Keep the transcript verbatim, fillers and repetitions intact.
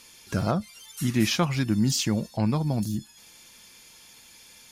Il est chargé de mission en Normandie.